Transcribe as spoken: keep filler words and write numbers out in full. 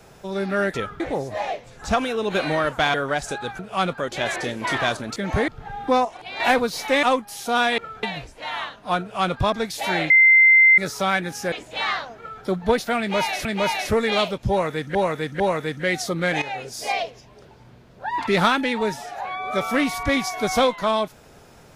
The American people. Tell me a little bit more about your arrest at the on the protest in two thousand two. Well, I was standing outside on on a public street, a sign that said, "The Bush family must must truly love the poor. They've more, they've more, they've made so many of us." Behind me was the free speech, the so-called